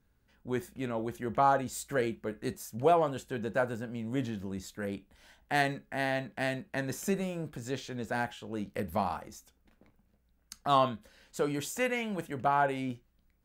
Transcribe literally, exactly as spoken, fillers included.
with, you know, with your body straight, but it's well understood that that doesn't mean rigidly straight. And, and, and, and the sitting position is actually advised. Um, so you're sitting with your body